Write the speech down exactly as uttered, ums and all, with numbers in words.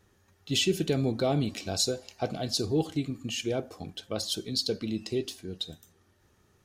Die Schiffe der "Mogami"-Klasse hatten einen zu hoch liegenden Schwerpunkt, was zu Instabilität führte.